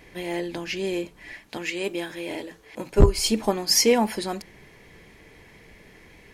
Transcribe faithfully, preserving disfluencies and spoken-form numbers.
Réel, danger, danger bien réel. On peut aussi prononcer en faisant